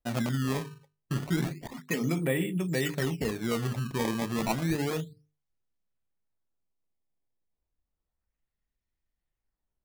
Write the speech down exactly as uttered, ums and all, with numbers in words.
là thằng bắn vô. Kiểu lúc đấy lúc đấy thấy kiểu vừa mình cười mà vừa bắn vô ấy.